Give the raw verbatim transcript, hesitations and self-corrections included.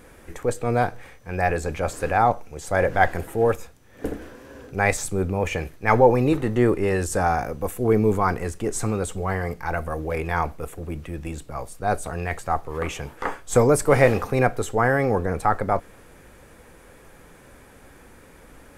twist on that, and that is adjusted out. We slide it back and forth. Nice smooth motion. Now what we need to do is, uh, before we move on, is get some of this wiring out of our way now before we do these belts. That's our next operation. So let's go ahead and clean up this wiring. We're going to talk about